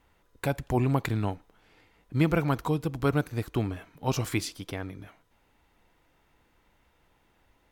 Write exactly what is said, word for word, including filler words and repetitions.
Κάτι πολύ μακρινό. Μια πραγματικότητα που πρέπει να τη δεχτούμε, όσο αφύσικη και αν είναι.